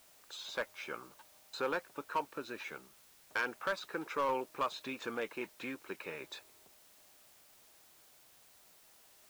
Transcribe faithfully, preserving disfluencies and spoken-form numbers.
section. Select the composition, and press Ctrl plus D to make it duplicate.